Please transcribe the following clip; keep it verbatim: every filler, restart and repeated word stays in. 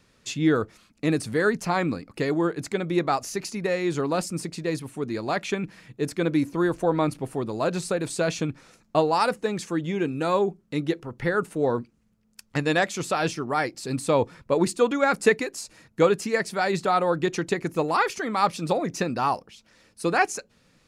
this year. And it's very timely, okay? We're, it's going to be about sixty days or less than sixty days before the election. It's going to be three or four months before the legislative session. A lot of things for you to know and get prepared for, and then exercise your rights. And so, but we still do have tickets. Go to T X values dot org, get your tickets. The live stream option is only ten dollars. So that's